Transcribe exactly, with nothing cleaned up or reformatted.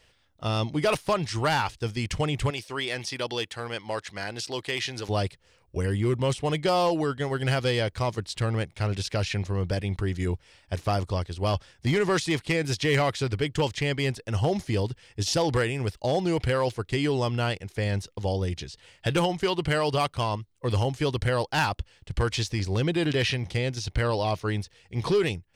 Um, we got a fun draft of the twenty twenty-three N C double A Tournament March Madness locations of like where you would most want to go. We're gonna we're gonna have a, a conference tournament kind of discussion from a betting preview at five o'clock as well. The University of Kansas Jayhawks are the Big twelve champions, and Home Field is celebrating with all new apparel for K U alumni and fans of all ages. Head to home field apparel dot com or the Home Field Apparel app to purchase these limited edition Kansas apparel offerings, including